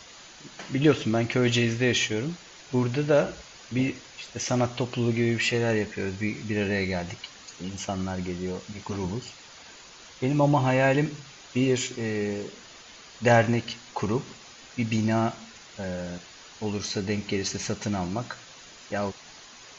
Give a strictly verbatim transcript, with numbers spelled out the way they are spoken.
Biliyorsun ben Köyceğiz'de yaşıyorum. Burada da bir işte sanat topluluğu gibi bir şeyler yapıyoruz. Bir, bir araya geldik. İşte insanlar geliyor, bir grubuz. Benim ama hayalim bir e, dernek kurup bir bina e, olursa denk gelirse satın almak. Ya